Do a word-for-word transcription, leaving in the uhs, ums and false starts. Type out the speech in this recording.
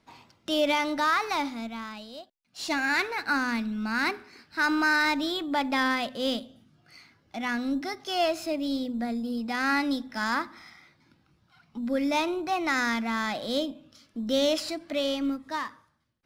तिरंगा लहराए, शान आन मान हमारी बढ़ाए। रंग केसरी बलिदानी का बुलंद नारा ए देश प्रेम का।